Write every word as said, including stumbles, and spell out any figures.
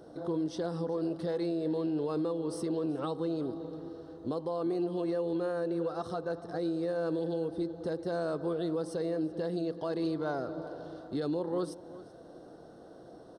لكم شهر كريم وموسم عظيم مضى منه يومان وأخذت أيامه في التتابع وسينتهي قريبا. يمر